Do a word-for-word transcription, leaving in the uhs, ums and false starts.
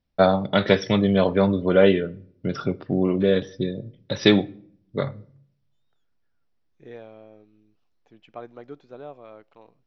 À un classement des meilleures viandes de volaille, euh, je mettrais le poulet assez, euh, assez haut. Voilà. Et euh, tu, tu parlais de McDo tout à l'heure, euh, quand